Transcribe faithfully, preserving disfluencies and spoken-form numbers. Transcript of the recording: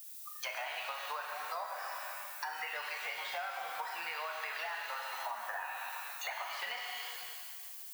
y académicos de todo el mundo ante lo que se denunciaba como un posible golpe blando en su contra. Las condiciones